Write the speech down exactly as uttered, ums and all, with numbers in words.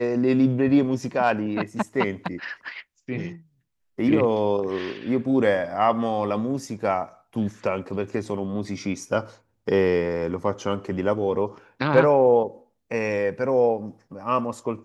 le librerie musicali esistenti. Sì, E sì, io, io pure amo la musica tutta, anche perché sono un musicista e lo faccio anche di lavoro, ah, però, eh, però amo ascoltare